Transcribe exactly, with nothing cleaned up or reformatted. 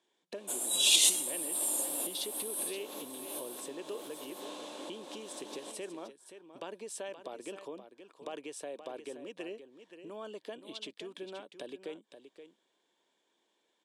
institute ᱨᱮ ᱤᱧᱤᱧ ᱚᱞ ᱥᱮᱞᱮᱫᱚᱜ ᱞᱟᱹᱜᱤᱫ ᱤᱧ ᱠᱤ ᱥᱮᱪᱮᱫ ᱥᱮᱨᱢᱟ ᱵᱟᱨᱜᱮᱥᱟᱭ ᱵᱟᱨᱜᱮᱞ ᱠᱷᱚᱱ ᱵᱟᱨᱜᱮᱥᱟᱭ ᱵᱟᱨᱜᱮᱞ ᱢᱤᱫ ᱨᱮ ᱱᱚᱣᱟ ᱞᱮᱠᱟᱱ ᱤᱱᱥᱴᱤᱴᱤᱭᱩᱴ ᱨᱮᱱᱟᱜ ᱛᱟᱹᱞᱤᱠᱟᱧ